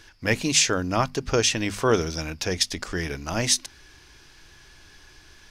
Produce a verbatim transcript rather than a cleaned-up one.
making sure not to push any further than it takes to create a nice